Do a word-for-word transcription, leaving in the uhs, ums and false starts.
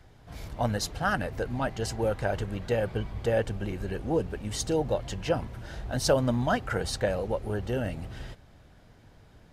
on this planet that might just work out if we dare, dare to believe that it would, but you've still got to jump. And so on the micro scale, what we're doing